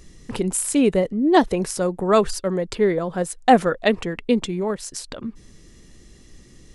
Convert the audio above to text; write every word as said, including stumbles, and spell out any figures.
I can see that nothing so gross or material has ever entered into your system.